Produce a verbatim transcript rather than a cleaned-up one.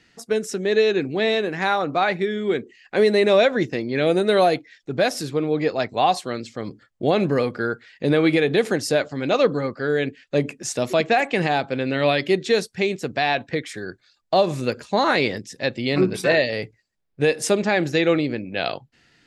it's been submitted and when and how and by who. And I mean, they know everything, you know, and then they're like, the best is when we'll get like loss runs from one broker and then we get a different set from another broker and like stuff like that can happen. And they're like, it just paints a bad picture of the client at the end one hundred percent of the day that sometimes they don't even know.